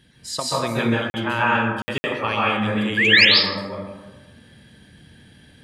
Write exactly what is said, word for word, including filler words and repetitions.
something that you can get behind in the medium run.